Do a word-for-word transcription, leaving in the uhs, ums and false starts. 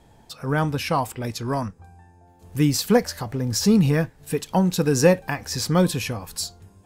around the shaft later on. These flex couplings seen here fit onto the Z-axis motor shafts.